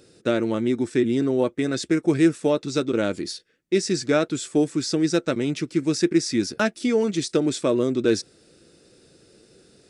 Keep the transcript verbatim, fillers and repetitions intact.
dar um amigo felino ou apenas percorrer fotos adoráveis. Esses gatos fofos são exatamente o que você precisa. Aqui onde estamos falando das